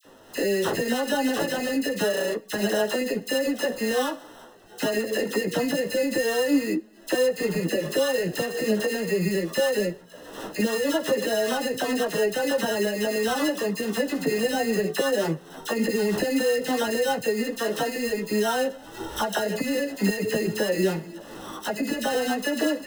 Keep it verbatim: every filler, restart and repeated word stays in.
Este, no necesariamente por relaciones históricas, sino por el que están presentes hoy todos sus sectores, todos quienes tienen sus directores. Lo vimos porque además estamos aprovechando para nominarle con quien fue su primera directora, contribuyendo de esa manera a seguir forjando identidad a partir de esta historia. Así que para nosotros